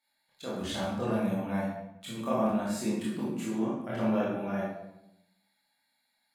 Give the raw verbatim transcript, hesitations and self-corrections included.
Trong buổi sáng tốt lành ngày hôm nay, chúng con à, xin chúc tụng Chúa ở trong lời của Ngài.